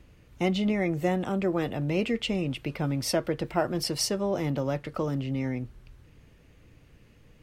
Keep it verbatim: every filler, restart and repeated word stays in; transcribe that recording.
Engineering then underwent a major change, becoming separate departments of civil and electrical engineering.